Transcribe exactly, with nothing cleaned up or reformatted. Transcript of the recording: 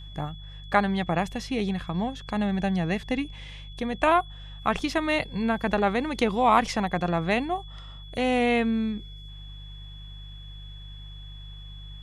Κάναμε μια παράσταση, έγινε χαμός, κάναμε μετά μια δεύτερη και μετά αρχίσαμε να καταλαβαίνουμε και εγώ άρχισα να καταλαβαίνω ε,